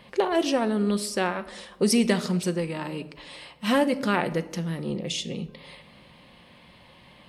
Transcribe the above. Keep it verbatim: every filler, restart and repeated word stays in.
لا أرجع للنص ساعة وزيدها خمسة دقائق. هذه قاعدة ثمانين عشرين.